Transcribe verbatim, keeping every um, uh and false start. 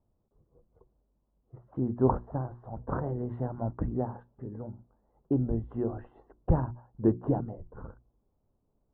Ces oursins sont très légèrement plus larges que longs et mesurent jusqu'à de diamètre.